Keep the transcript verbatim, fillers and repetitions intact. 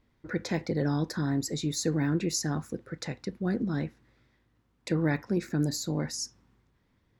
protected at all times as you surround yourself with protective white light directly from the source.